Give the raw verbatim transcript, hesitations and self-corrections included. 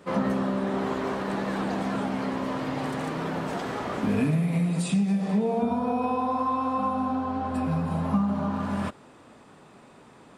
没结果。